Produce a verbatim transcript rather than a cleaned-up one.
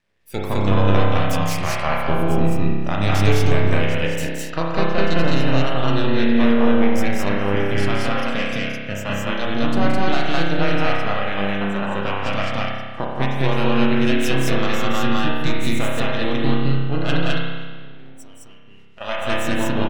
Willkommen zum Schlussstreifen. Daniel Stelle spricht. Cockpit wird in diesem Wochenende mit Euro sechs Euro Geschäftsstart tätig. Das heißt, heute am Montag gleich drei Tage in unserer Stadt. Cockpit wurde gesetzt zum maximalen die Zeit Minuten und eine bereits letzte Woche